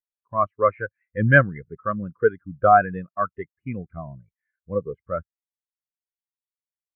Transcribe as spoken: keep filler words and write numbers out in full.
across Russia in memory of the Kremlin critic who died in an Arctic penal colony. One of those press